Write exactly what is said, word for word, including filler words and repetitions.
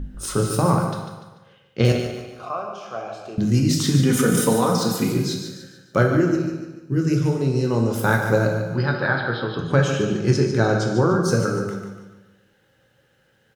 for thought. And contrasted these two different philosophies by really, really honing in on the fact that we have to ask ourselves a question: is it God's words that are